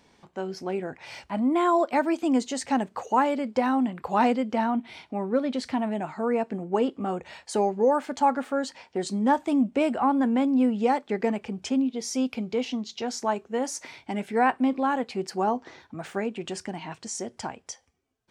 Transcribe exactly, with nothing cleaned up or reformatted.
those later. And now everything is just kind of quieted down and quieted down, and we're really just kind of in a hurry up and wait mode. So Aurora photographers, there's nothing big on the menu yet. You're going to continue to see conditions just like this, and if you're at mid latitudes, well, I'm afraid you're just going to have to sit tight.